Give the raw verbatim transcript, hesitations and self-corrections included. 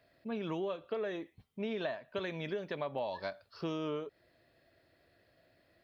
ไม่รู้อ่ะก็เลยนี่แหละก็เลยมีเรื่องจะมาบอกอ่ะคือ